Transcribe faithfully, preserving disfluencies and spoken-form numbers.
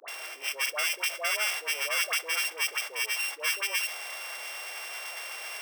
Importante para generar factores protectores. ¿Qué hacemos?